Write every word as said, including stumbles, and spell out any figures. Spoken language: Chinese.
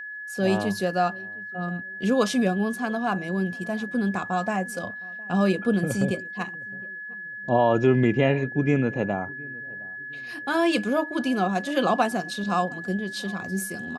所以就啊，觉得，嗯，如果是员工餐的话没问题，但是不能打包带走，然后也不能自己点菜。哦，就是每天是固定的菜单儿。嗯，也不是说固定的话，就是老板想吃啥，我们跟着吃啥就行了。